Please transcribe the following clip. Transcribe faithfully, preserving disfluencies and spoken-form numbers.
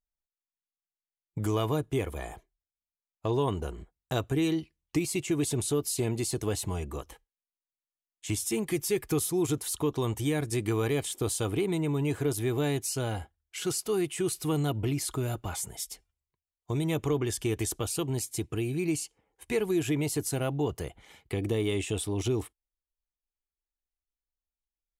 Глава первая. Лондон. Апрель тысяча восемьсот семьдесят восьмой год. Частенько те, кто служит в Скотланд-Ярде, говорят, что со временем у них развивается шестое чувство на близкую опасность. У меня проблески этой способности проявились в первые же месяцы работы, когда я еще служил в